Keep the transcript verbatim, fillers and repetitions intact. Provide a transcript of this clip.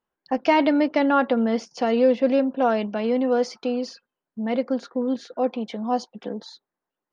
Academic anatomists are usually employed by universities, medical schools, or teaching hospitals.